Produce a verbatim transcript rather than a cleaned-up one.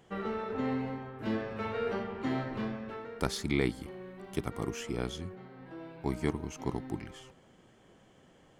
Τα συλλέγει και τα παρουσιάζει ο Γιώργος Κοροπούλης.